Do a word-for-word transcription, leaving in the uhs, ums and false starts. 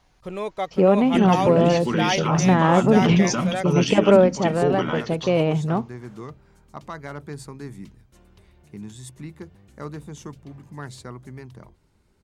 No, pues nada, porque tienes que aprovechar la fecha que es, ¿no? A pagar a pensão devida. Quem nos explica é o defensor público Marcelo Pimentel.